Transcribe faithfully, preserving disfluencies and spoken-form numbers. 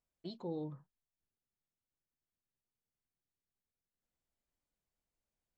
Rico.